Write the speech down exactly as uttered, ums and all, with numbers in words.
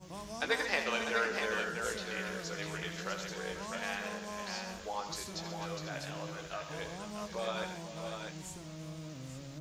And they could handle it. They're, they're, they're a teenager, so they were interested and wanted to know that element of it. But, but